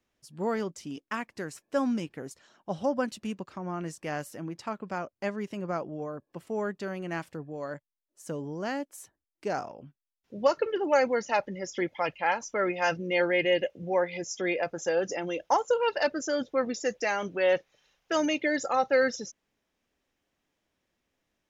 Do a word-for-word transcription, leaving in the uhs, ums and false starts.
royalty, actors, filmmakers, a whole bunch of people come on as guests, and we talk about everything about war, before, during, and after war. So let's go. Welcome to the Why Wars Happen History podcast, where we have narrated war history episodes, and we also have episodes where we sit down with filmmakers, authors,